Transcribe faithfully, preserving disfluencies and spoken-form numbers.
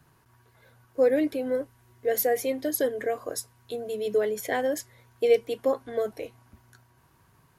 Por último, los asientos son rojos, individualizados y de tipo "Motte".